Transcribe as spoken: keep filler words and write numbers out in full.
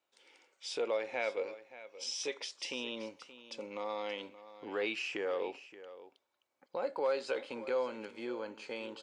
So I have a sixteen to nine ratio. Likewise, I can go into view and change